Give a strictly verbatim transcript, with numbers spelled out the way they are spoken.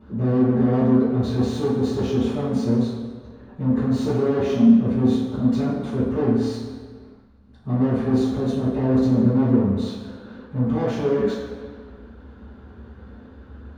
they regarded as his superstitious fancies, in consideration of his contempt for priests and of his cosmopolitan benevolence, impartially ex-